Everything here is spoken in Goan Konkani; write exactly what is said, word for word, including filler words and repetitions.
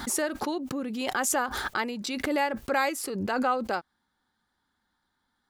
थंयसर खूब भुरगीं आसा आनी जिखल्यार प्रायज सुद्दां गावता.